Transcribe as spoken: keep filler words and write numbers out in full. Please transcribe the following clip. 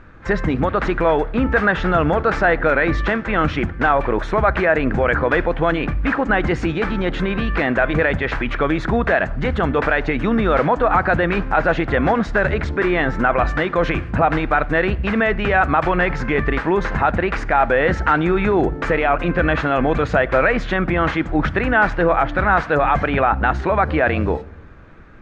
cestných motocyklov International Motorcycle Race Championship na okruh Slovakia Ring v Orechovej pod Honi. Vychutnajte si jedinečný víkend a vyhrajte špičkový skúter. Deťom doprajte Junior Moto Academy a zažite Monster Experience na vlastnej koži. Hlavní partneri Inmedia, Mabonex, G tri plus, Hatrix, K B S a New U. Seriál International Motorcycle Race Championship už trinásteho a štrnásteho apríla na Slovakia Ringu.